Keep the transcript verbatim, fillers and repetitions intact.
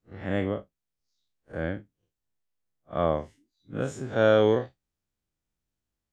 هناك بقى فاهم اه بس فروح